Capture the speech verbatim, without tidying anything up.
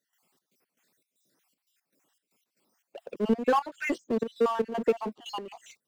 No, pues no, no tengo planes.